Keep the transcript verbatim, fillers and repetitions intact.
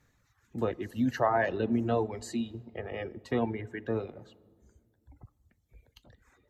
But if you try it, let me know and see and, and tell me if it does.